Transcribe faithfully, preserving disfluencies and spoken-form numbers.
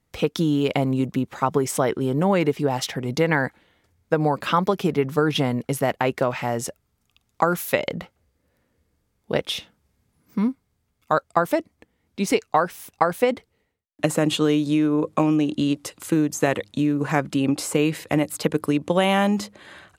picky and you'd be probably slightly annoyed if you asked her to dinner. The more complicated version is that Aiko has A R F I D, which, hmm? Ar- A R F I D? Do you say A R F- A R F I D? Essentially, you only eat foods that you have deemed safe, and it's typically bland,